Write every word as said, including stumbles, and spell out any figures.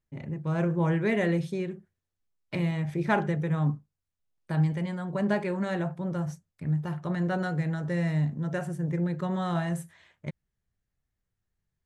eh, de poder volver a elegir, eh, fijarte, pero también teniendo en cuenta que uno de los puntos que me estás comentando que no te, no te hace sentir muy cómodo es